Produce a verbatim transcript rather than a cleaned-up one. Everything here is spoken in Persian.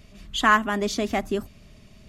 شهروند شرکتی